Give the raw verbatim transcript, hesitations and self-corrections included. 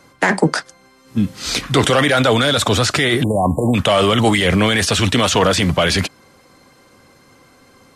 Tacuca. Doctora Miranda, una de las cosas que le han preguntado al gobierno en estas últimas horas, y me parece que